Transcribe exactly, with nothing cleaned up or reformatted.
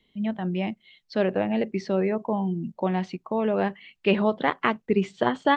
niño también, sobre todo en el episodio con, con la psicóloga, que es otra actrizaza